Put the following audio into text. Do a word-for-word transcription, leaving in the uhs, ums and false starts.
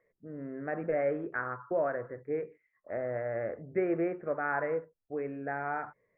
mh, Maribei ha a cuore perché eh, deve trovare quella